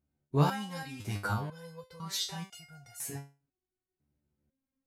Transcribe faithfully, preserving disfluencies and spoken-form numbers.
ワイナリーで考え事をしたい気分です。